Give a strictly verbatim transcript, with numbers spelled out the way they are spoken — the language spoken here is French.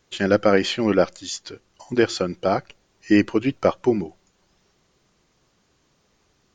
tient l'apparition de l'artiste Anderson .Paak et est produite par Pomo.